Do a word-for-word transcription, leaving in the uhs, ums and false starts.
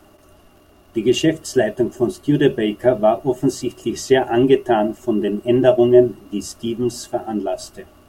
Die Geschäftsleitung von Studebaker war offensichtlich sehr angetan von den Änderungen, die Stevens veranlasste.